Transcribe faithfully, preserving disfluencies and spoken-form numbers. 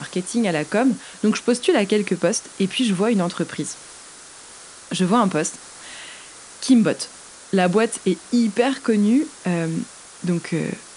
marketing, à la com. Donc je postule à quelques postes et puis je vois une entreprise. Je vois un poste, Kimbot. La boîte est hyper connue. Euh, donc euh,